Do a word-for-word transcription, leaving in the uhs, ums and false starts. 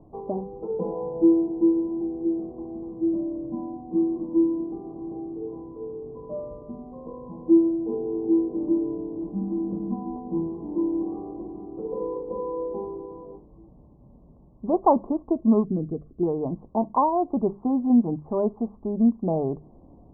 ten. This artistic movement experience and all of the decisions and choices students made